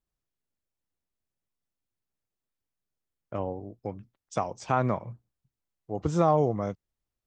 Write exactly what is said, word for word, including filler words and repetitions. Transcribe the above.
哦，我们早餐哦，我不知道我们